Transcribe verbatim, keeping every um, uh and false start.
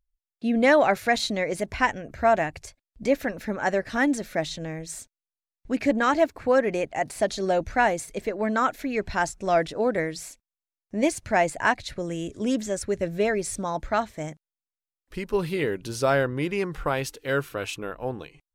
You know our freshener is a patent product, different from other kinds of fresheners. We could not have quoted it at such a low price if it were not for your past large orders. This price actually leaves us with a very small profit. People here desire medium-priced air freshener only.